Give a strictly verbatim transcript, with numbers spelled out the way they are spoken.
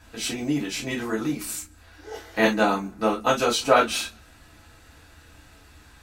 that she needed. She needed relief. And um, the unjust judge